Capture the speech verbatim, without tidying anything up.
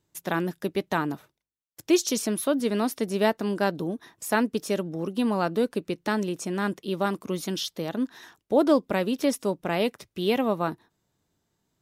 странных капитанов. В тысяча семьсот девяносто девятом году в Санкт-Петербурге молодой капитан-лейтенант Иван Крузенштерн подал правительству проект первого